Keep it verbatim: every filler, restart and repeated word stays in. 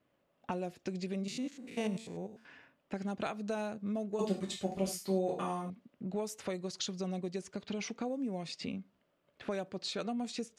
ale w tych dziewięćdziesięciu pięciu tak naprawdę mogło to być po prostu a, głos twojego skrzywdzonego dziecka, które szukało miłości. Twoja podświadomość jest